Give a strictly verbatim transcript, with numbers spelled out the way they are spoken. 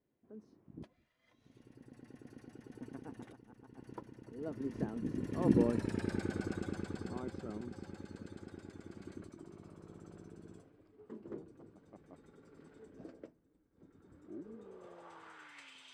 Lovely sounds. Oh boy. Hard sounds.